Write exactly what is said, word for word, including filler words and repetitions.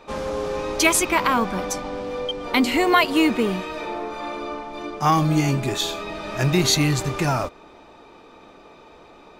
Jessica Albert. And who might you be? I'm Yengus, and this here's the Guard.